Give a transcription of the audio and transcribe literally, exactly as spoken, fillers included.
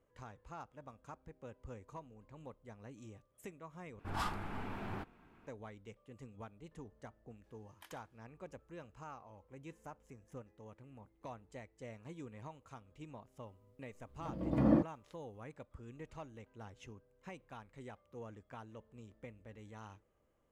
ถ่ายภาพและบังคับให้เปิดเผยข้อมูลทั้งหมดอย่างละเอียดซึ่งต้องให้อดแต่วัยเด็กจนถึงวันที่ถูกจับกุมตัวจากนั้นก็จะเปลื้องผ้าออกและยึดทรัพย์สินส่วนตัวทั้งหมดก่อนแจกแจงให้อยู่ในห้องขังที่เหมาะสมในสภาพที่ถูกล่ามโซ่ไว้กับพื้นด้วยท่อนเหล็กหลายชุดให้การขยับตัวหรือการหลบหนีเป็นไปได้ยาก